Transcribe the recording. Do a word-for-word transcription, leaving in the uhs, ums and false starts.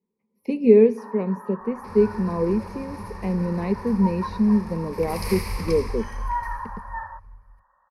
Figures from Statistics Mauritius and United Nations Demographic Yearbook.